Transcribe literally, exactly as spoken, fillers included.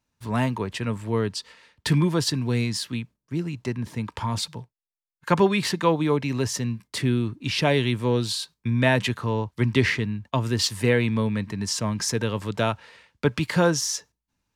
language and of words to move us in ways we really didn't think possible. A couple of weeks ago, we already listened to Ishai Rivo's magical rendition of this very moment in his song Seder Avodah, but because